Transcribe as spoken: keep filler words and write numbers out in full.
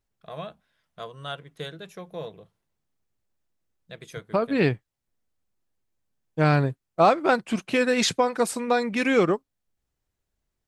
Ama ya bunlar biteli de çok oldu. Ne birçok ülkede. Tabii yani. Abi ben Türkiye'de İş Bankası'ndan giriyorum.